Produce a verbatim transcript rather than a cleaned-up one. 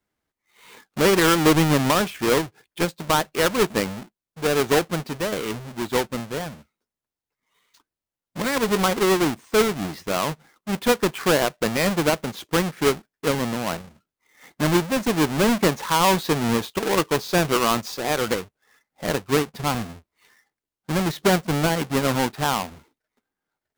Later, living in Marshfield, just about everything that is open today was open then. When I was in my early thirties, though, we took a trip and ended up in Springfield, Illinois. And we visited Lincoln's house in the historical center on Saturday. Had a great time. And then we spent the night in a hotel.